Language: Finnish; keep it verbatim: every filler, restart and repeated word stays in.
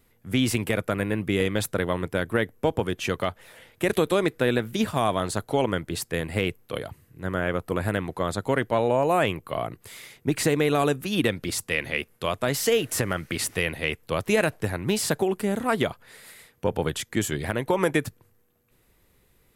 Viisinkertainen N B A-mestarivalmentaja Greg Popovich, joka kertoi toimittajille vihaavansa kolmen pisteen heittoja. Nämä eivät ole hänen mukaansa koripalloa lainkaan. Miksei meillä ole viiden pisteen heittoa tai seitsemän pisteen heittoa? Tiedättehän, missä kulkee raja? Popovich kysyi. Hänen kommentit